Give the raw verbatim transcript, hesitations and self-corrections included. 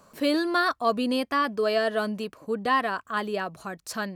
फिल्ममा अभिनेताद्वय रणदीप हुड्डा र आलिया भट्ट छन्।